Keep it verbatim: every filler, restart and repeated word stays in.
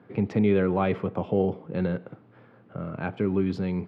continue their life with a hole in it uh, after losing